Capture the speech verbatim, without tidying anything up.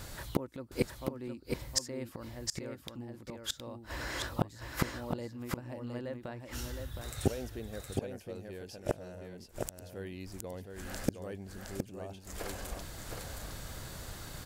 but look, it's probably safer and healthier to move it up, so I just put more lead in my lead bag. Wayne's been here for ten or twelve years. It's very easy going. His riding's improved a lot.